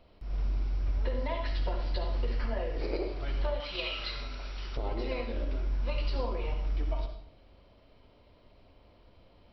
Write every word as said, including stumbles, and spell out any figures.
The next bus stop is closed. thirty-eight. Two, Victoria.